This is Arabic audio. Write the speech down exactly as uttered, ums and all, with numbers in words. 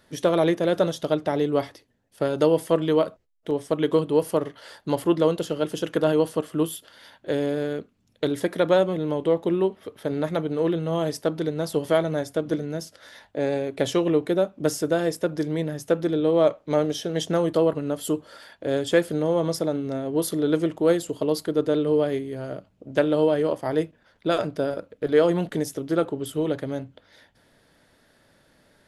بيشتغل عليه ثلاثة، انا اشتغلت عليه لوحدي. فده وفر لي وقت، وفر لي جهد، وفر. المفروض لو انت شغال في شركة ده هيوفر فلوس. آه، الفكرة بقى من الموضوع كله ف- في ان احنا بنقول ان هو هيستبدل الناس، وهو فعلا هيستبدل الناس آه، كشغل وكده. بس ده هيستبدل مين؟ هيستبدل اللي هو ما مش مش ناوي يطور من نفسه. آه، شايف ان هو مثلا وصل لليفل كويس وخلاص كده، ده اللي هو هي ده اللي هو هيقف عليه. لا، انت ال إيه آي ممكن يستبدلك وبسهولة كمان.